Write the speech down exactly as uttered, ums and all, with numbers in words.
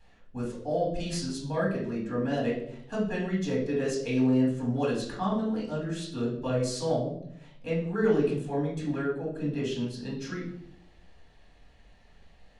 with all pieces markedly dramatic, have been rejected as alien from what is commonly understood by some, and rarely conforming to lyrical conditions and treatment.